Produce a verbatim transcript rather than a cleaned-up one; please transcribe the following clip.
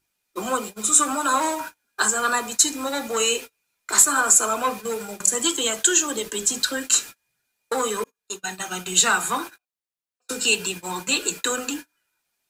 Omoni mususu mona o azala na habitude moko boye kasala sala mo blomo. C'est-à-dire qu'il y a toujours des petits trucs oyo et bandaka déjà avant tout qui est débordé et tondi